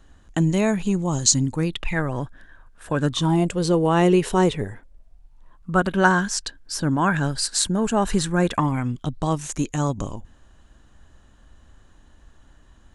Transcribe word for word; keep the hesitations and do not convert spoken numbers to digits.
And there he was in great peril, for the giant was a wily fighter. But at last Sir Marhaus smote off his right arm above the elbow.